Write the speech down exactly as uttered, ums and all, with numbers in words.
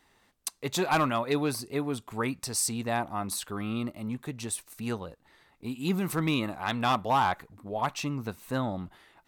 it just, I don't know, it was it was great to see that on screen, and you could just feel it. Even for me, and I'm not black, watching the film,